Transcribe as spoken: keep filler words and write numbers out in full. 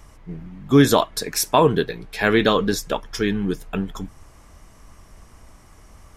Guizot expounded and carried out this doctrine with uncompromising